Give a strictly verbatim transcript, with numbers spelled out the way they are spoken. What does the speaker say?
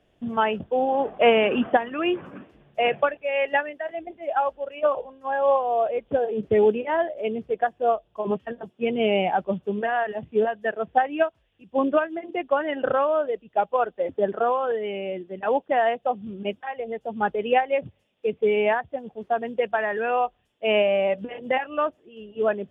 Maipú eh, y San Luis, eh, porque lamentablemente ha ocurrido un nuevo hecho de inseguridad, en este caso, como ya nos tiene acostumbrada la ciudad de Rosario, y puntualmente con el robo de picaportes, el robo de, de la búsqueda de estos metales, de estos materiales que se hacen justamente para luego eh, venderlos y, y bueno,